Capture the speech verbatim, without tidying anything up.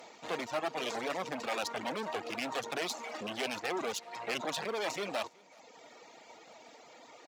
autorizada por el Gobierno central hasta el momento, quinientos tres millones de euros. El consejero de Hacienda,